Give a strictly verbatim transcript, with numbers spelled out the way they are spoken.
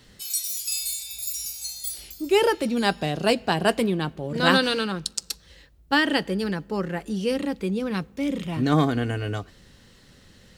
Guerra tenía una perra y Parra tenía una porra. No, no, no, no, no. Parra tenía una porra y Guerra tenía una perra. No, no, no, no, no.